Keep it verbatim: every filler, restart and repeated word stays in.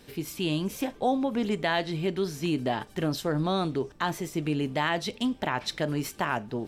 deficiência ou mobilidade reduzida, transformando a acessibilidade em prática no Estado.